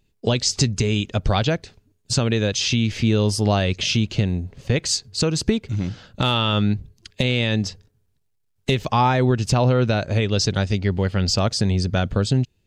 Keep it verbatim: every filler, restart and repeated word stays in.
likes to date a project, somebody that she feels like she can fix, so to speak. Mm-hmm. Um, and if I were to tell her that, hey, listen, I think your boyfriend sucks and he's a bad person,